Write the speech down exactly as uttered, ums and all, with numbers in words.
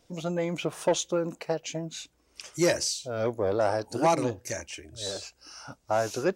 was the names of Foster and Catchings? Yes. Uh, well, I had Waddell Catchings. Yes, I had written